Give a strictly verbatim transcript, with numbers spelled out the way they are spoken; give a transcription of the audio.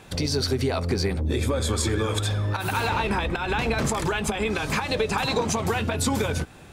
Dieses Revier abgesehen. Ich weiß, was hier läuft. An alle Einheiten, Alleingang von Brand verhindern. Keine Beteiligung von Brand bei Zugriff.